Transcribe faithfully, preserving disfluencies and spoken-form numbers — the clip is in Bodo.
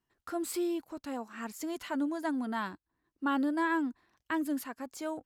खोमसि खथायाव हारसिङै थानो मोजां मोना, मानोना आं आंजों साखाथियाव